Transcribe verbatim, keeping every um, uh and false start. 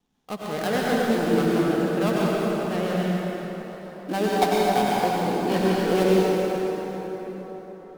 Okej, okay, ale to jest rok, daje nawet